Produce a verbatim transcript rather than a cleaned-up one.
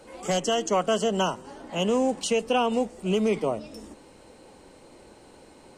ખેંચાય ચોંટે છે ના, એનું ક્ષેત્ર અમુક લિમિટ હોય.